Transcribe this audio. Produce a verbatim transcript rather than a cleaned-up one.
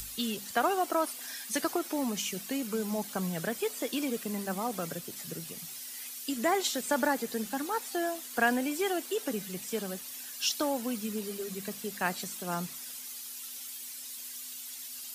И второй вопрос. За какой помощью ты бы мог ко мне обратиться или рекомендовал бы обратиться другим? И дальше собрать эту информацию, проанализировать и порефлексировать, что выделили люди, какие качества,